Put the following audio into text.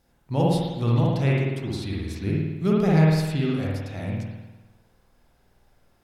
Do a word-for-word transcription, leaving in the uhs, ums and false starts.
Most will not take it too seriously, will perhaps feel entertained,